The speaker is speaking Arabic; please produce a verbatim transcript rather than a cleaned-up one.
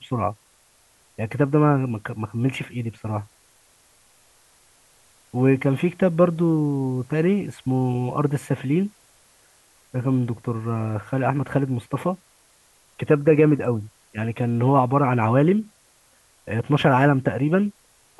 بسرعه. يعني الكتاب ده ما ما ك- ما كملش في ايدي بصراحه. وكان في كتاب برضو تاني اسمه ارض السافلين، ده كان من دكتور آه، خالد احمد خالد مصطفى. الكتاب ده جامد قوي. يعني كان هو عباره عن عوالم، آه، اتناشر عالم تقريبا،